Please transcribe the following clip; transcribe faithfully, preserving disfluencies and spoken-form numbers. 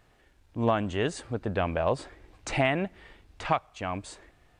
lunges with the dumbbells, ten tuck jumps,